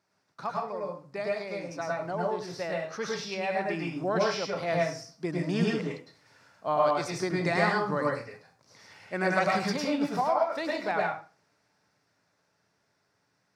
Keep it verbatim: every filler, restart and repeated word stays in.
couple of decades, I've noticed that Christianity worship has been muted. Uh, it's, it's been, been downgraded. And as, as I continue to thought, think about